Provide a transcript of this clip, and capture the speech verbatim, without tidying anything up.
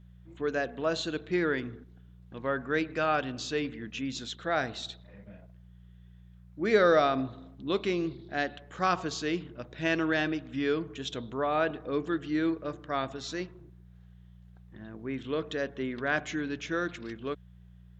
for that blessed appearing of our great God and Savior, Jesus Christ. Amen. We are um, looking at prophecy, a panoramic view, just a broad overview of prophecy. Uh, we've looked at the rapture of the church. We've looked